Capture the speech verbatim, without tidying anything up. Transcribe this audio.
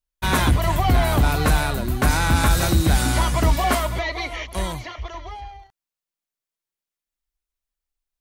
Top of the world. La la la la la la. Top of the world, baby. Uh.